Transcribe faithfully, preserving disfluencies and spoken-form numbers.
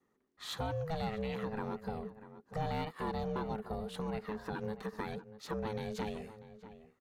Short गोलेरनि हाग्रामाखौ गोलेर आरो मागुरखौ संरैखा खालामनो थाखाय सामलायनाय जायो।